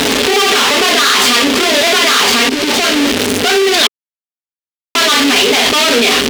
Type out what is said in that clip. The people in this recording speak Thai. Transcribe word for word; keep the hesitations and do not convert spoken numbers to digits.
ผู้กำกับก็มาด่าฉันครูก็มาด่าฉันทุกคนก็เหนื่อยตอนไหนแต่ต้นเนี่ย